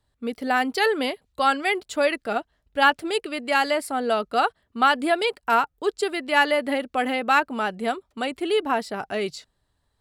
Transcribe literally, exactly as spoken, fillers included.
मिथिलाञ्चलमे कॉन्वेंट छोड़ि कऽ प्राथमिक विद्यालयसँ लऽ कऽ माध्यमिक आ उच्च विद्यालय धरि पढ़यबाक माध्यम मैथिली भाषा अछि।